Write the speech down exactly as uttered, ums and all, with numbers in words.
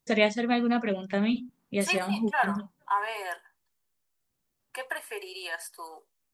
gustaría hacerme alguna pregunta a mí y Sí, así vamos sí, jugando. claro. A ver, ¿qué preferirías tú?